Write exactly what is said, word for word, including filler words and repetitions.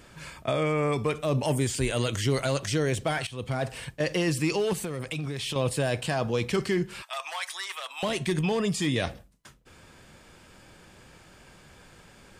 Uh, but um, obviously a, luxur- a luxurious bachelor pad, uh, is the author of English Solitaire Cowboy Cuckoo, uh, Mike Lever. Mike, good morning to you.